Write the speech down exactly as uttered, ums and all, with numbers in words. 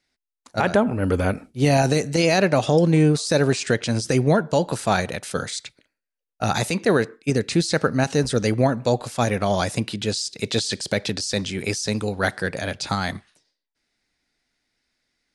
Uh, I don't remember that. Yeah, they, they added a whole new set of restrictions. They weren't bulkified at first. Uh, I think there were either two separate methods or they weren't bulkified at all. I think you just it just expected to send you a single record at a time.